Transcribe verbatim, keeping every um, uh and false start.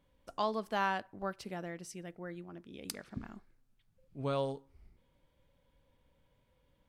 all of that work together to see like where you want to be a year from now? Well,